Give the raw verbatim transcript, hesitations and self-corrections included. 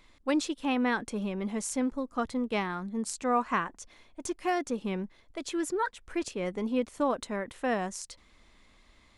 When she came out to him in her simple cotton gown and straw hat, it occurred to him that she was much prettier than he had thought her at first.